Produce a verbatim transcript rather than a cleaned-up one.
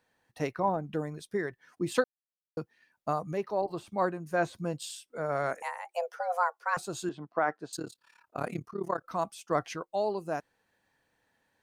take on during this period. We certainly uh, make all the smart investments, uh, improve our processes and practices, uh, improve our comp structure, all of that.